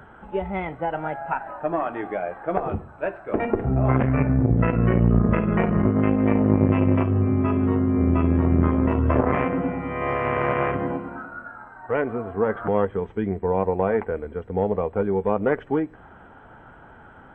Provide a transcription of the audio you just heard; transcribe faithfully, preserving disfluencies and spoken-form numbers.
Your hands out of my pocket. Come on, you guys. Come on. Let's go. Come on. Friends, this is Rex Marshall speaking for Autolite, and in just a moment I'll tell you about next week.